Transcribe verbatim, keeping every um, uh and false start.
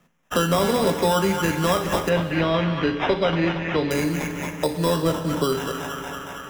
Her nominal authority did not extend beyond the Tuggeranid domain of northwestern Persia.